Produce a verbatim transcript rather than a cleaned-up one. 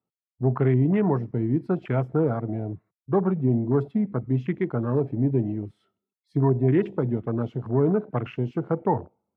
В Украине может появиться частная армия. Добрый день, гости и подписчики канала Фемида Ньюс. Сегодня речь пойдет о наших воинах, прошедших АТО.